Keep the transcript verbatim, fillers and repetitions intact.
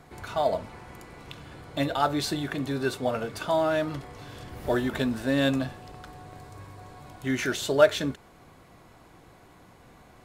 column. And obviously you can do this one at a time, or you can then use your selection